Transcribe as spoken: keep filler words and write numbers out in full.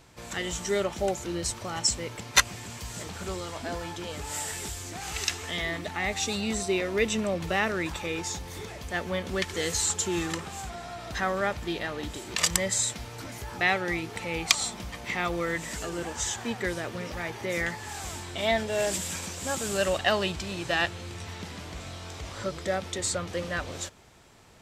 I just drilled a hole through this plastic and put a little L E D in there. And I actually used the original battery case that went with this to power up the L E D. And this battery case powered a little speaker that went right there, and uh, another little L E D that hooked up to something that was